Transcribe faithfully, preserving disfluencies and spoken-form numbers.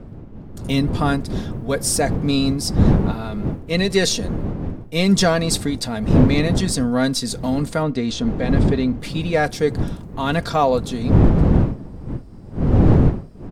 in punt, what sec means. Um, in addition, in Johnny's free time, he manages and runs his own foundation benefiting pediatric oncology